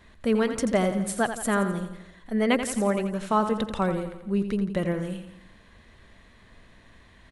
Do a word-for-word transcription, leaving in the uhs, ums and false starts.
They went to bed and slept soundly, and the next morning the father departed, weeping bitterly.